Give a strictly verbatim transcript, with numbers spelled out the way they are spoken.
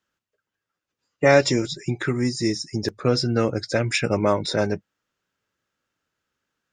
Schedules increases in the personal exemption amounts and